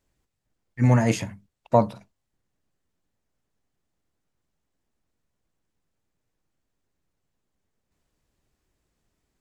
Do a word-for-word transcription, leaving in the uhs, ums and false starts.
المنعشة. اتفضل.